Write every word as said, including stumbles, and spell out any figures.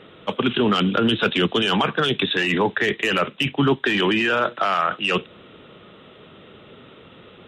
por el Tribunal Administrativo de Cundinamarca, en el que se dijo que el artículo que dio vida a y